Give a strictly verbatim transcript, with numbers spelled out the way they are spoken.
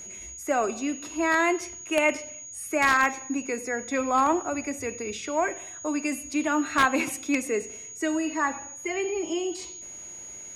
So you can't get sad because they're too long or because they're too short or because you don't have excuses. So we have seventeen inch